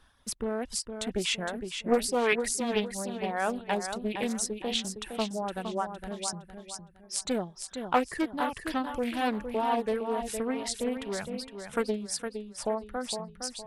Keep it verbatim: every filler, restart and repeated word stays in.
Spirits, to be sure, were so exceedingly narrow as to be insufficient for more than one person. Still, I could not comprehend why there were three staterooms for these four persons.